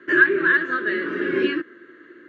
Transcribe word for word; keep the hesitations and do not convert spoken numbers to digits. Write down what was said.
I, I love it.